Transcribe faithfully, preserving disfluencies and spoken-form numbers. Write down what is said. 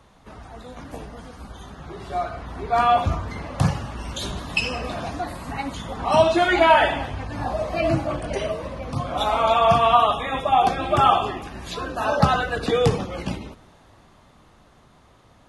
提高，好，球离开。啊，没有爆，没有爆，是打大人的球。